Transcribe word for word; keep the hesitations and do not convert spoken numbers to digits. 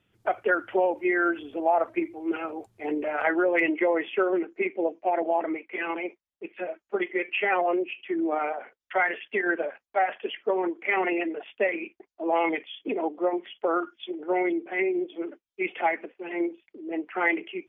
up there twelve years, as a lot of people know, and uh, I really enjoy serving the people of Pottawatomie County. It's a pretty good challenge to uh, try to steer the fastest growing county in the state along its, you know, growth spurts and growing pains and these type of things, and then trying to keep